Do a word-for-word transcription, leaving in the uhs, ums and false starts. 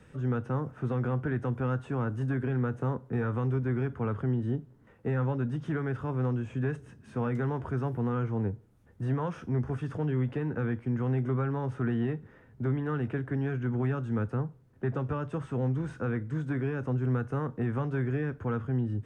du matin, faisant grimper les températures à dix degrés le matin et à vingt-deux degrés pour l'après-midi. Et un vent de dix kilomètres heure venant du sud-est sera également présent pendant la journée. Dimanche, nous profiterons du week-end avec une journée globalement ensoleillée, dominant les quelques nuages de brouillard du matin. Les températures seront douces avec douze degrés attendus le matin et vingt degrés pour l'après-midi.